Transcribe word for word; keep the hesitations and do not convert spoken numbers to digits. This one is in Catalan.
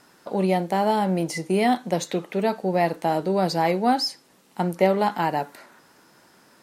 orientada a migdia, d'estructura coberta a dues aigües, amb teula àrab.